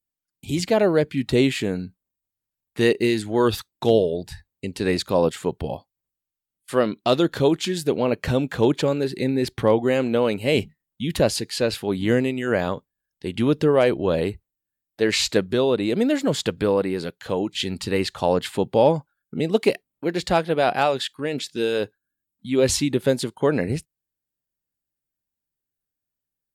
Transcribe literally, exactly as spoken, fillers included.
he's got a reputation that is worth gold in today's college football. From other coaches that want to come coach on this in this program, knowing, hey, Utah's successful year in and year out. They do it the right way. There's stability. I mean, there's no stability as a coach in today's college football. I mean, look at, we're just talking about Alex Grinch, the U S C defensive coordinator. He's,